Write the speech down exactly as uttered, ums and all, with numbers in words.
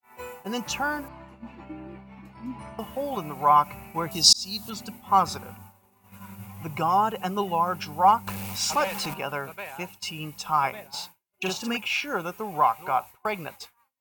and then turn the hole in the rock where his seed was deposited. The god and the large rock slept together fifteen times, just to make sure that the rock got pregnant.